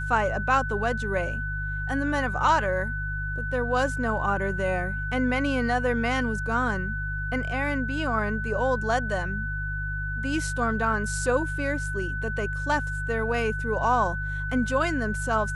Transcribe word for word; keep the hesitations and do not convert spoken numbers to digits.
fight about the wedge array, and the men of Otter, but there was no Otter there, and many another man was gone, and Arinbiorn the old led them. These stormed on so fiercely that they cleft their way through all, and joined themselves